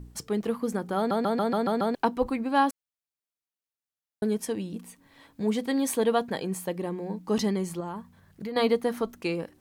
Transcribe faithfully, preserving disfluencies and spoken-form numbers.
aspoň trochu znatelné. A pokud by vás něco víc, můžete mě sledovat na Instagramu Kořeny zla, kde najdete fotky